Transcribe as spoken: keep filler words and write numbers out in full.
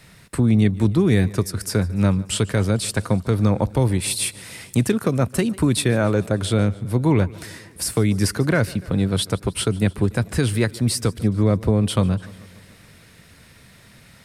płynie buduje to, co chce nam przekazać, taką pewną opowieść. Nie tylko na tej płycie, ale także w ogóle w swojej dyskografii, ponieważ ta poprzednia płyta też w jakimś stopniu była połączona